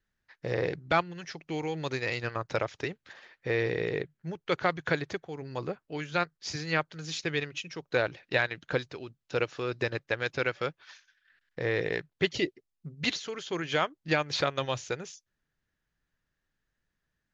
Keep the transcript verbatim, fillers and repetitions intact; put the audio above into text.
Ee, ben bunun çok doğru olmadığına inanan taraftayım. Ee, mutlaka bir kalite korunmalı. O yüzden sizin yaptığınız iş de benim için çok değerli. Yani kalite o tarafı, denetleme tarafı. Ee, peki bir soru soracağım yanlış anlamazsanız.